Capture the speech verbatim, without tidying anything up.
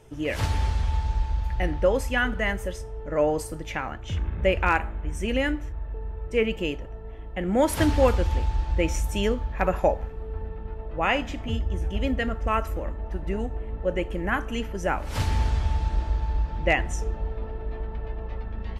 year. And those young dancers rose to the challenge. They are resilient, dedicated, and most importantly, they still have a hope. Y G P is giving them a platform to do what they cannot live without: dance.